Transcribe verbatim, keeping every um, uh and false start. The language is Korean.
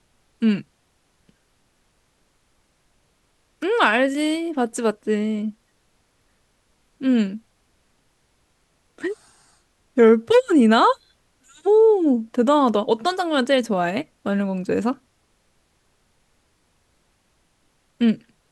응. 응, 알지. 봤지, 봤지. 응. 열 번이나? 오, 대단하다. 어떤 장면 제일 좋아해? 마녀공주에서? 응.